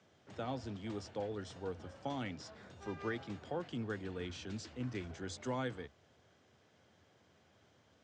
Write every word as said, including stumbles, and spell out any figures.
thousand U S dollars worth of fines for breaking parking regulations and dangerous driving.